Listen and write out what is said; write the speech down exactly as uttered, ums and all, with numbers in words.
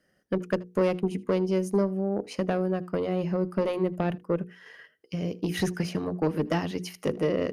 Na przykład po jakimś błędzie znowu siadały na konia, jechały kolejny parkour, yy, i wszystko się mogło wydarzyć wtedy